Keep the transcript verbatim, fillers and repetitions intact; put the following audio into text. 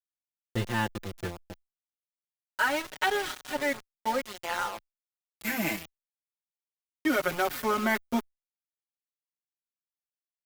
They had to be doing it. I'm at one hundred forty now. Dang. You have enough for a MacBook